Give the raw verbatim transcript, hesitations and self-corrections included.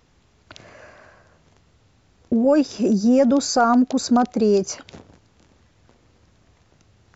Ой, еду самку смотреть.